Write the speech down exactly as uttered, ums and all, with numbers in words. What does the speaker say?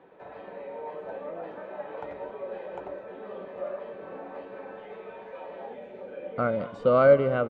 Alright, so I already have